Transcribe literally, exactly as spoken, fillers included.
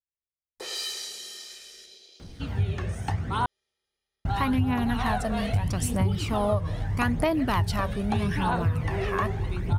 ภายในงานนะคะจะมีการจัดแสดงโชว์การเต้นแบบชาวพื้นเมืองฮาวายนะคะ